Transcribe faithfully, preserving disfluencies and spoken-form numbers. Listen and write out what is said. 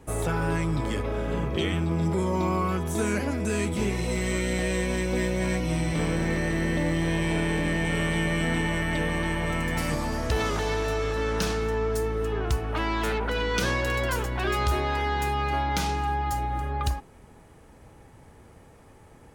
Sang این بود زندگی.